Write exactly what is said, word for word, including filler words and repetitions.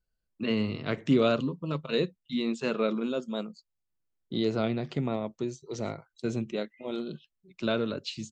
eh, activarlo con la pared y encerrarlo en las manos. Y esa vaina quemaba, pues, o sea, se sentía como el, claro, la chispa.